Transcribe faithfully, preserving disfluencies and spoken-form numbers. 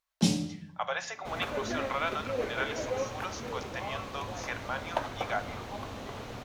Aparece como una inclusión rara en otros minerales sulfuros conteniendo germanio y galio.